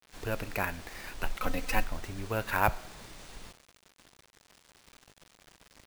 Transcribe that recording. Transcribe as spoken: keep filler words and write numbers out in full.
เพื่อเป็นการตัดคอนเนคชันของ TeamViewer ครับ